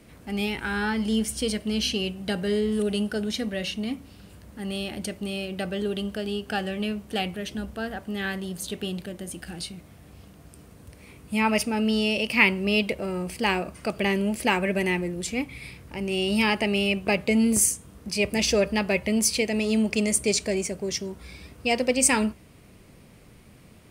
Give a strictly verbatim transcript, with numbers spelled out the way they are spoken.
અને આ લીવ્સ છે જ આપણે શેડ ડબલ લોડિંગ કરવું છે બ્રશને અને જ આપણે ડબલ લોડિંગ કરી કલરને ફ્લેટ બ્રશના ઉપર આપણે આ લીવ્સ જે પેઇન્ટ કરતા શીખાશે. यहाँ वचમાં મેં એક હેન્ડમેડ ફ્લાવર કપડાનું ફ્લાવર બનાવેલું છે અને यहाँ તમે બટન્સ જે આપણા શર્ટના બટન્સ છે તમે એ મૂકીને સ્ટિચ કરી શકો છો યા તો પછી સાઉન્ડ